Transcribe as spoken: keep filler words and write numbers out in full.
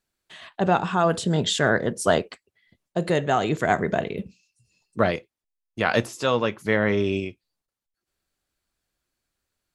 about how to make sure it's like a good value for everybody. Right. Yeah. It's still like very,